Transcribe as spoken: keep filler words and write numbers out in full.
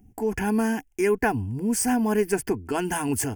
कोठामा एउटा मुसा मरेजस्तो गन्ध आउँछ।